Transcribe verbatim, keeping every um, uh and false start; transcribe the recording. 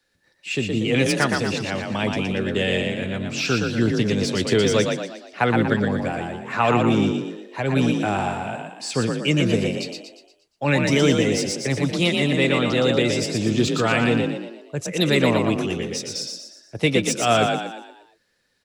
should be, and it's a conversation I have with my team every day, and I'm sure you're thinking this way too, is like, how do we bring more value? How do we, how do we uh, sort of innovate on a daily basis? And if we can't innovate on a daily basis because you're just grinding, let's innovate on a weekly basis. I think it's, uh,